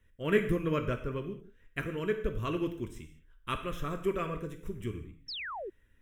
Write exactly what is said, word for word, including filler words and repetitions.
অনেক ধন্যবাদ ডাক্তারবাবু, এখন অনেকটা ভালো বোধ করছি। আপনার সাহায্যটা আমার কাছে খুব জরুরি।